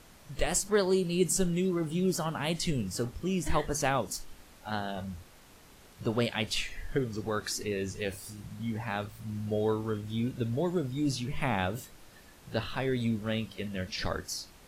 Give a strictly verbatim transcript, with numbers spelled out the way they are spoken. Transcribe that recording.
desperately need some new reviews on iTunes, so please help us out. Um, the way iTunes works is if you have more review, the more reviews you have, the higher you rank in their charts.